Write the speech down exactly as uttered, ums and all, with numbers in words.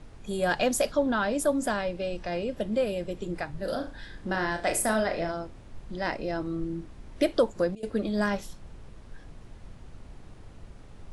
Thì uh, em sẽ không nói rông dài về cái vấn đề về tình cảm nữa, mà tại sao lại uh, lại um, tiếp tục với Be a Queen in Life.